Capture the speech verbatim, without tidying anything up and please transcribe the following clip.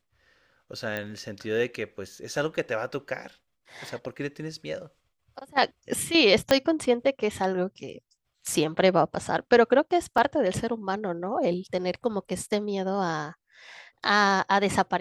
O sea, en el sentido de que pues es algo que te va a tocar. O sea, ¿por qué le tienes miedo? O sea, sí, estoy consciente que es algo que siempre va a pasar, pero creo que es parte del ser humano, ¿no? El tener como que este miedo a, a, a desaparecer